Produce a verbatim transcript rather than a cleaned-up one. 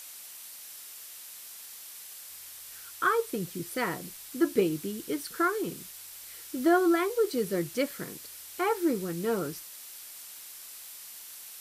I think you said, the baby is crying. Though languages are different, everyone knows